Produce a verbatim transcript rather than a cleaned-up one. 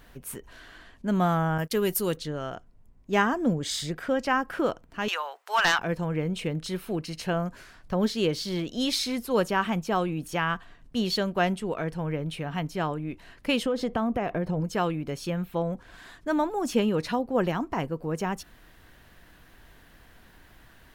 那么这位作者雅努什科扎克，他有波兰儿童人权之父之称，同时也是医师、作家和教育家，毕生关注儿童人权和教育，可以说是当代儿童教育的先锋。那么目前有超过两百个国家